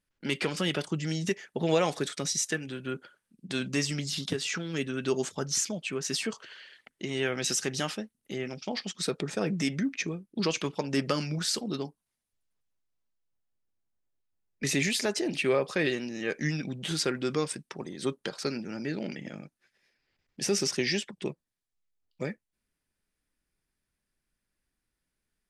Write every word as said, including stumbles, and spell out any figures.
mais qu'en même temps il n'y ait pas trop d'humidité. Donc voilà, on ferait tout un système de, de, de déshumidification et de, de refroidissement, tu vois, c'est sûr. Et, euh, mais ça serait bien fait. Et donc non, je pense que ça peut le faire avec des bulles, tu vois. Ou genre tu peux prendre des bains moussants dedans. Mais c'est juste la tienne, tu vois. Après, il y a une il y a une ou deux salles de bain faites pour les autres personnes de la maison, mais, euh, mais ça, ça serait juste pour toi. Ouais.